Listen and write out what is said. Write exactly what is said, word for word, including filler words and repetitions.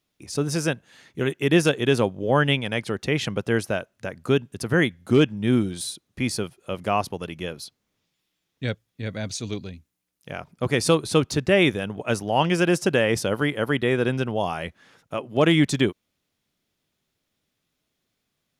So this isn't, you know, it is a it is a warning and exhortation, but there's that that good. It's a very good news piece of of gospel that he gives. Yep. Yep. Absolutely. Yeah. Okay. So so today then, as long as it is today, so every every day that ends in Y, uh, what are you to do?